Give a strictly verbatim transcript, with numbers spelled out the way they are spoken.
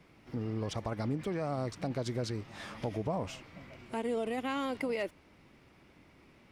Los aparcamientos ya están casi casi ocupados. Arrigorriaga, ¿qué voy a decir?